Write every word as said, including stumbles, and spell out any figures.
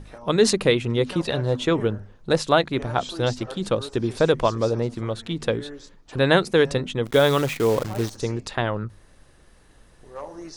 On this occasion, Yakita and her children, less likely perhaps than Atikitos to be fed upon by the native mosquitoes, had announced their intention of going on ashore and visiting the town.